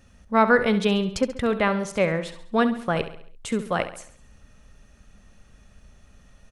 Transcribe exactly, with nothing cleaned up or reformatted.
Robert and Jane tiptoed down the stairs, one flight, two flights.